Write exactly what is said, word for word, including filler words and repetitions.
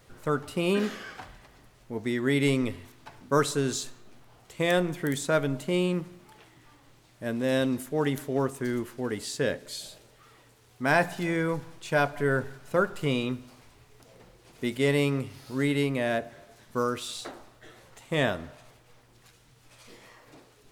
thirteen. We'll be reading verses ten through seventeen and then forty-four through forty-six. Matthew chapter thirteen, beginning reading at verse ten.